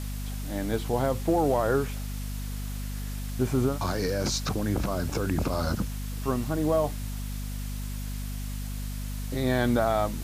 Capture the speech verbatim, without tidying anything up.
and this will have four wires. This is an I S twenty-five thirty-five from Honeywell, and um,